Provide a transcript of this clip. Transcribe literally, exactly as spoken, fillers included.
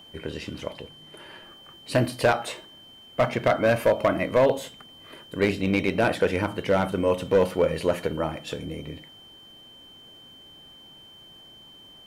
Reposition throttle. Centre tapped. Battery pack there, four point eight volts. The reason you needed that is because you have to drive the motor both ways, left and right, so you needed